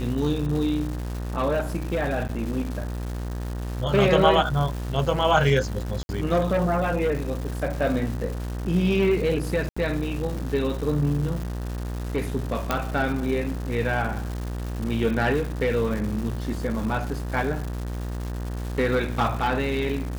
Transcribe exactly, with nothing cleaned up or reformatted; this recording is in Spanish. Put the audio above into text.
muy, muy, ahora sí que a la antigüita. No, no, tomaba, no, no tomaba riesgos con su hijo. No tomaba riesgos, exactamente. Y él se hace amigo de otro niño que su papá también era millonario, pero en muchísima más escala. Pero el papá de él